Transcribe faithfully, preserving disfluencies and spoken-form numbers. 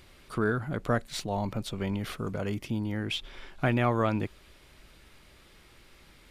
career. I practiced law in Pennsylvania for about eighteen years. I now run the